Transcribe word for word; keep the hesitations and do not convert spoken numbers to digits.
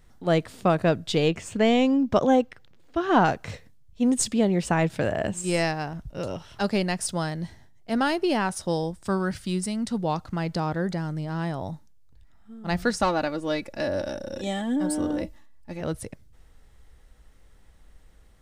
like fuck up Jake's thing, but like fuck, he needs to be on your side for this. Yeah. Ugh. Okay, next one. Am I the asshole for refusing to walk my daughter down the aisle? When I first saw that, I was like, uh, yeah, absolutely. Okay, let's see.